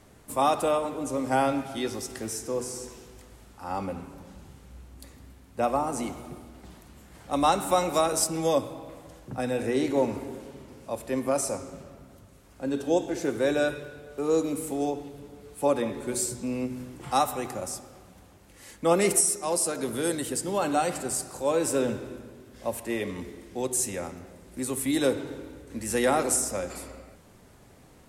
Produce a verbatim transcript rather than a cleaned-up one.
Vater und unserem Herrn Jesus Christus. Amen. Da war sie. Am Anfang war es nur eine Regung auf dem Wasser, eine tropische Welle irgendwo vor den Küsten Afrikas. Noch nichts Außergewöhnliches, nur ein leichtes Kräuseln auf dem Ozean, wie so viele in dieser Jahreszeit.